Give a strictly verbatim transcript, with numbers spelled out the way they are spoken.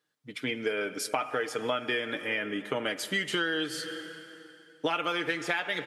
between the, the spot price in London and the COMEX futures. A lot of other things happening.